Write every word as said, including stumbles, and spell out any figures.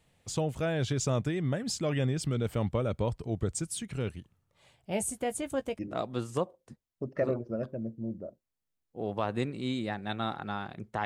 Son frère chez Santé, même si l'organisme ne ferme pas la porte aux petites sucreries. incitatif وتك... بالظبط وبعدين ايه يعني انا انا انت